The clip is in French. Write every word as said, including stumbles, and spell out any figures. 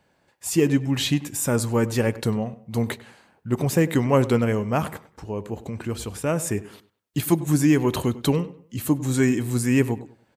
S'il y a du bullshit, ça se voit directement. Donc, le conseil que moi je donnerais aux marques, pour, pour conclure sur ça, c'est il faut que vous ayez votre ton, il faut que vous ayez, vous ayez vos,